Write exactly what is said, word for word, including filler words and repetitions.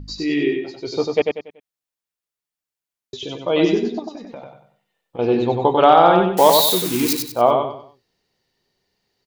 Se as pessoas querem investir no país, eles vão aceitar. Mas eles vão cobrar impostos sobre isso e tal.